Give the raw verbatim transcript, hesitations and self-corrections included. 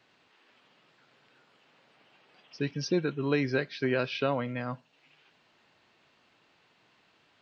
So you can see that the leaves actually are showing now.